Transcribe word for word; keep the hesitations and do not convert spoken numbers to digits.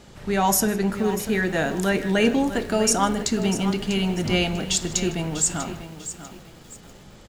We also have included here the la label that goes on the tubing indicating the day in which the tubing was hung.